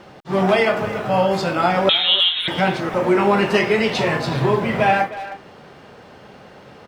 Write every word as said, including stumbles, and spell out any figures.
We're way up at the polls in Iowa, country, but we don't want to take any chances. We'll be back.